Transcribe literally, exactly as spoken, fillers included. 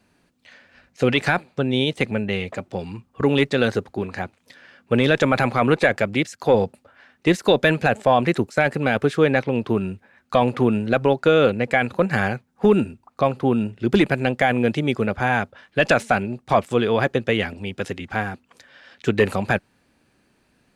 สวัสดีครับวันนี้ Tech Monday กับผมรุ่งฤทธิ์เจริญสุภกุลครับวันนี้เราจะมาทำความรู้จักกับ DeepScope DeepScope เป็นแพลตฟอร์มที่ถูกสร้างขึ้นมาเพื่อช่วยนักลงทุนกองทุนและโบรกเกอร์ในการค้นหาหุ้นกองทุนหรือผลิตภัณฑ์ทางการเงินที่มีคุณภาพและจัดสรรพอร์ตโฟลิโอให้เป็นไปอย่างมีประสิทธิภาพจุดเด่นของแพลต